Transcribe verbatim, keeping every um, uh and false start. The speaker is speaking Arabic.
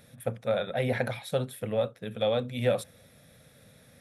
فانت اي حاجه حصلت في الوقت في الاوقات دي هي